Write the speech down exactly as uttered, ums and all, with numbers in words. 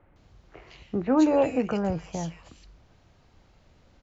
julio iglesias